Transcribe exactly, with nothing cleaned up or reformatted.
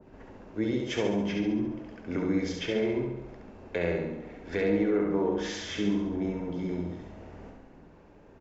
Wee Chong Jin, Louise Chen, and Venerable Shin Min Yi.